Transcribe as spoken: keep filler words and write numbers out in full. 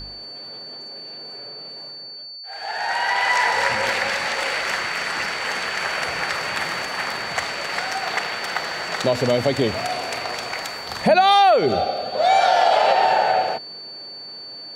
Nice, man. Thank you. Hello!